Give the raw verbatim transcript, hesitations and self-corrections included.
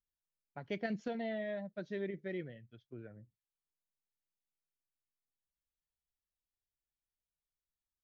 Ma che canzone facevi riferimento, scusami?